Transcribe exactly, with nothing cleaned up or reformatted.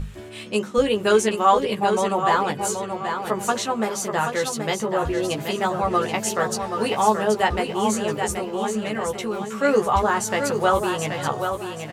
including those involved in hormonal balance. From functional medicine doctors to mental well-being and female hormone experts, we all know that magnesium is the one mineral to improve all aspects of well-being and health.